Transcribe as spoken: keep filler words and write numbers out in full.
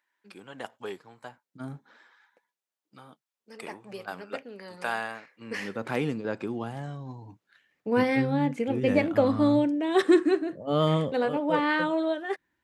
Ừm. Kiểu, nó đặc biệt hông ta? Nó nó, Nó đặc kiểu, biệt, nó làm làm bất người ngờ. ta ừm, người ta thấy là người ta, kiểu, "Wow!", "Thiệt Wow á, ư?", chính là kiểu một cái vậy, nhẫn cầu ờ. hôn đó, Ờ, là là nó ờ, ờ, ờ. wow luôn á.